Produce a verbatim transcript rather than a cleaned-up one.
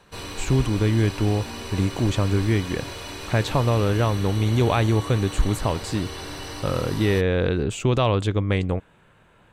书读得越多，离故乡就越远。还唱到了让农民又爱又恨的除草剂，呃，也说到了这个美浓